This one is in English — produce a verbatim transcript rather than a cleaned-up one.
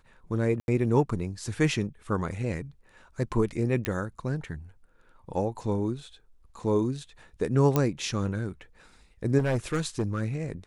When I had made an opening sufficient for my head, I put in a dark lantern, all closed, closed, that no light shone out, and then I thrust in my head,